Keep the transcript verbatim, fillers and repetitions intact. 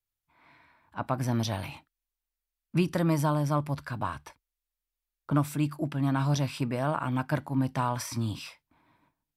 A pak zemřeli. Vítr mi zalezal pod kabát. Knoflík úplně nahoře chyběl a na krku mi tál sníh.